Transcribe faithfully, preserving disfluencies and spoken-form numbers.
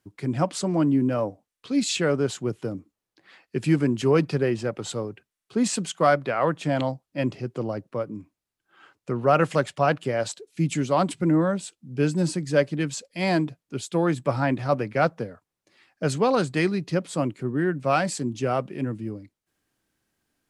can help someone you know, please share this with them. If you've enjoyed today's episode, please subscribe to our channel and hit the like button. The Riderflex podcast features entrepreneurs, business executives, and the stories behind how they got there, as well as daily tips on career advice and job interviewing.